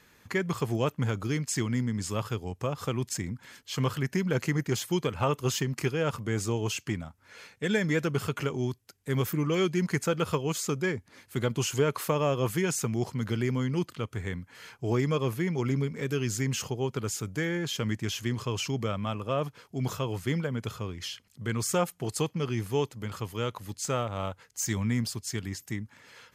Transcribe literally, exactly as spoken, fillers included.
מתמקד בחבורת מהגרים ציונים ממזרח אירופה, חלוצים, שמחליטים להקים התיישבות על הר טרשים קרח באזור ראש פינה. אין להם ידע בחקלאות, הם אפילו לא יודעים כיצד לחרוש שדה, וגם תושבי הכפר הערבי הסמוך מגלים עוינות כלפיהם. רועים ערבים עולים עם עדר עיזים שחורות על השדה, שהמתיישבים חרשו בעמל רב ומחרבים להם את החריש. בנוסף, פורצות מריבות בין חברי הקבוצה הציונים סוציאליסטים.